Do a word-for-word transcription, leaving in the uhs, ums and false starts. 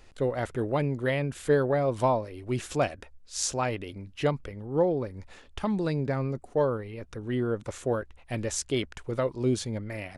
So after one grand farewell volley, we fled, sliding, jumping, rolling, tumbling down the quarry at the rear of the fort, and escaped without losing a man.